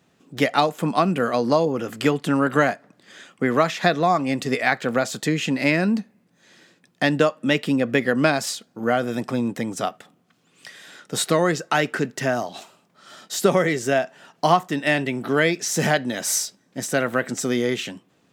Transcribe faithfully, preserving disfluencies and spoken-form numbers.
get out from under a load of guilt and regret. We rush headlong into the act of restitution and end up making a bigger mess rather than cleaning things up. The stories I could tell. Stories that often end in great sadness instead of reconciliation.